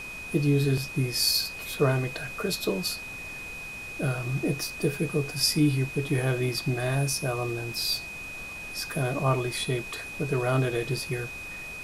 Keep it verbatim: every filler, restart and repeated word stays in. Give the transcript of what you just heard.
It uses these ceramic dot crystals. Um, it's difficult to see here, but you have these mass elements, these kind of oddly shaped with the rounded edges here,